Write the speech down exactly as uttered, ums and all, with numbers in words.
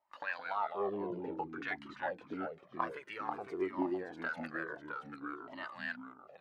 play a lot harder than people project he's going to be. I think the offensive review there is Desmond Ridder in Atlanta.